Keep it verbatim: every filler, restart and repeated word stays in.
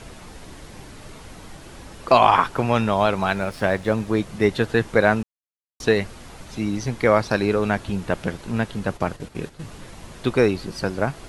Ah, cómo no, hermano. O sea, John Wick, de hecho estoy esperando, no sé, si dicen que va a salir una quinta, per- una quinta parte, fíjate. ¿Tú qué dices? ¿Saldrá?